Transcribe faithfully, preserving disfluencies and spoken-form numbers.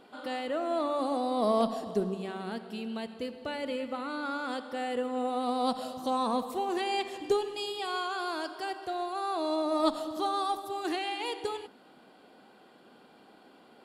करो, दुनिया की मत परवाह करो। खौफ है दुनिया का तो खौफ है